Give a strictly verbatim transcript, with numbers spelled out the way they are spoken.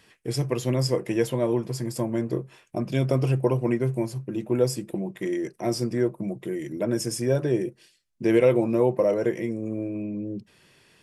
Esas personas que ya son adultas en este momento han tenido tantos recuerdos bonitos con esas películas y como que han sentido como que la necesidad de, de ver algo nuevo para ver en